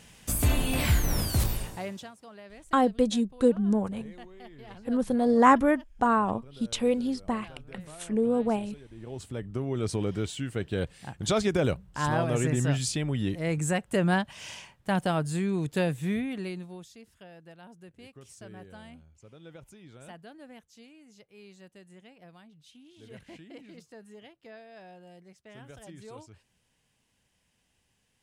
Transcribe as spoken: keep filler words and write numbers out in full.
I bid you good morning. And with an elaborate bow, he turned his back and flew away. Il y a des grosses flaques d'eau là, sur le dessus, fait que une chance qu'il était là. Sinon, ah, ouais, on aurait des ça. musiciens mouillés. Exactement. T'as entendu ou t'as vu les nouveaux chiffres de l'As de pique Écoute, ce matin? Euh, ça donne le vertige, hein? Ça donne le vertige et je te dirais... Euh, ouais, je, le vertige? je te dirais que euh, l'expérience radio... Ça,